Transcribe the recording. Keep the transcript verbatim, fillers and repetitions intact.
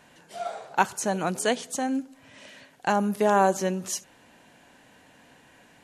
achtzehn und sechzehn. Ähm, wir sind